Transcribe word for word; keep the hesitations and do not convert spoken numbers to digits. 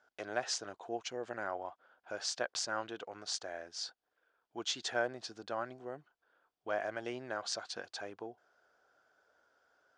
In less than a quarter of an hour, her steps sounded on the stairs. Would she turn into the dining room, where Emmeline now sat at a table?